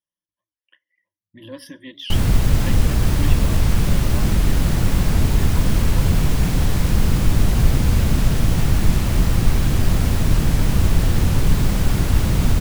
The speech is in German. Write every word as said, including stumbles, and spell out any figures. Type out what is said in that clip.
Milosevic